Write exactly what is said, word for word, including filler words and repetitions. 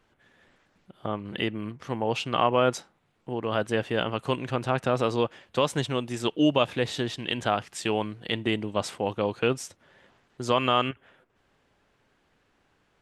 ähm, eben Promotion-Arbeit, wo du halt sehr viel einfach Kundenkontakt hast. Also du hast nicht nur diese oberflächlichen Interaktionen, in denen du was vorgaukelst, sondern